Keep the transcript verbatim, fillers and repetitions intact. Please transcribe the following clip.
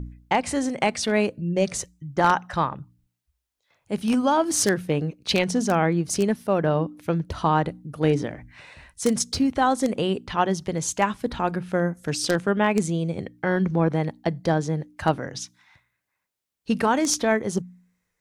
X as in X-ray mix dot com. If you love surfing, chances are you've seen a photo from Todd Glazer. Since two thousand eight, Todd has been a staff photographer for Surfer magazine and earned more than a dozen covers. He got his start as a